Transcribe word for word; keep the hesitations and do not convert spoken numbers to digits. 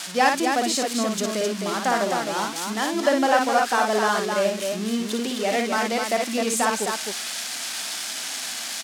ವಿದ್ಯಾರ್ಥಿ ಪರಿಷತ್ನವ್ರ ಜೊತೆ ಮಾತಾಡುವಾಗ ನಂಗೆ ಬೆಂಬಲ ಕೊಡಕ್ಕಾಗಲ್ಲ ಅಂದ್ರೆ ನೀನ್ ಜೊತೆ ಎರಡ್ ಮಾಡಿದ್ರೆ ಸಾಕು.